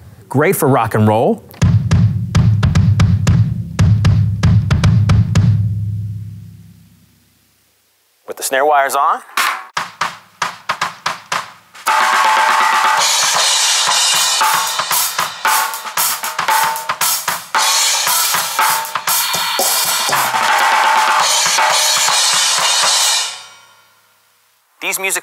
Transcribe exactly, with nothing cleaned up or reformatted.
Great for rock and roll. With the snare wires on. These music